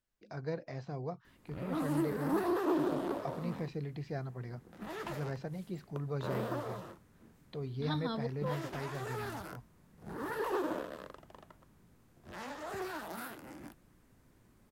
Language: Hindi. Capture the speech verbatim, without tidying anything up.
अगर ऐसा हुआ, क्योंकि वो संडे को है ना, तो सबको अपनी फैसिलिटी से आना पड़ेगा. मतलब ऐसा नहीं कि स्कूल बस जाएगी फिर. तो ये हाँ हमें हाँ वो पहले तो नोटिफाई कर देना है उसको.